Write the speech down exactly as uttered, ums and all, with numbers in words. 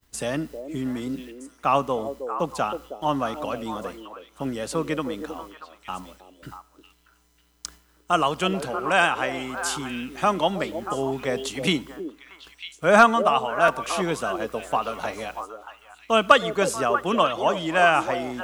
醒、勸勉、教導、督責、安慰、改變我哋，奉耶穌基督名求，阿門。阿劉進圖咧係前香港明報嘅主編，佢喺香港大學咧讀書嘅時候係讀法律系嘅。當佢畢業嘅時候，本來可以咧係